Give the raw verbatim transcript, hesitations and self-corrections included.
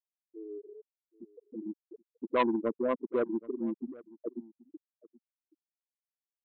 Dans le vingt et un, c'était adressé.